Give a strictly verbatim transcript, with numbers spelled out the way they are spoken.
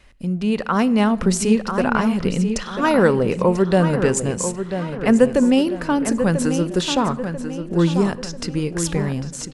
Indeed, I now perceived that I had entirely overdone the business, and that the main consequences of the shock were yet to be experienced.